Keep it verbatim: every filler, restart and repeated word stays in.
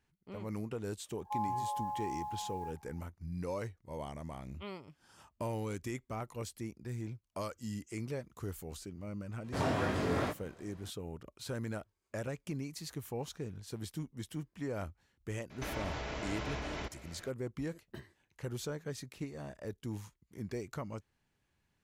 Der mm. var nogen, der lavede et stort genetisk studie af æblesorter i Danmark. Nøj, hvor var der mange. Mm. Og øh, det er ikke bare Gråsten, det hele. Og i England kunne jeg forestille mig, at man har ligesom i hvert fald æblesorter. Så jeg mener, er der ikke genetiske forskelle? Så hvis du, hvis du bliver behandlet for æble, det kan lige så godt være birk, kan du så ikke risikere, at du en dag kommer